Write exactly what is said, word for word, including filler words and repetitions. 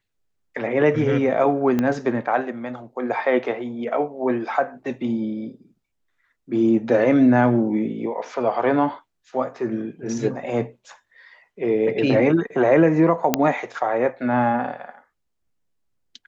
العيلة دي مهم. هي أول ناس بنتعلم منهم كل حاجة، هي أول حد بي... بيدعمنا ويقف في ظهرنا في وقت ال- مهم. الزنقات. إيه، اكيد. العيلة العيلة دي رقم واحد في حياتنا.